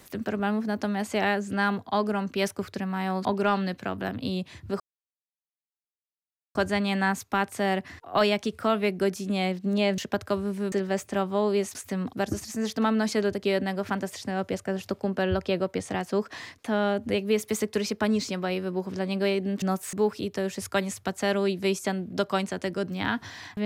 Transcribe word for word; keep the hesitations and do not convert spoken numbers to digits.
z tym problemów, natomiast ja znam ogrom piesków, które mają ogromny problem i chodzenie na spacer o jakiejkolwiek godzinie, nie przypadkowo sylwestrową, jest z tym bardzo stresujące. Zresztą mam nosie do takiego jednego fantastycznego pieska, zresztą kumpel Lokiego, pies racuch. To jakby jest piesek, który się panicznie boi wybuchów. Dla niego jeden noc buch i to już jest koniec spaceru i wyjścia do końca tego dnia.